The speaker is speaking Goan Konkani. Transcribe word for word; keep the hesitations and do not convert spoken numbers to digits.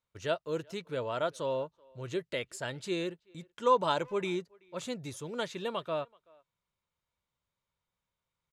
म्हज्या अर्थीक वेव्हाराचो म्हज्या टॅक्सांचेर इतलो भार पडीत अशें दिसूंक नाशिल्लें म्हाका.